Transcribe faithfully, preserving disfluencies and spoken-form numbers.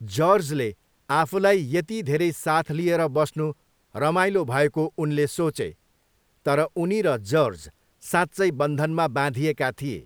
जर्जले आफूलाई यति धेरै साथ लिएर बस्नु रमाइलो भएको उनले सोचे, तर उनी र जर्ज साँच्चै बन्धनमा बाँधिएका थिए।